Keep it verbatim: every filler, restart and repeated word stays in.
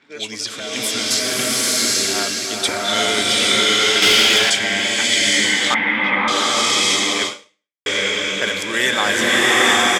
all these different influences um, begin to emerge, begin to actually kind of realize it.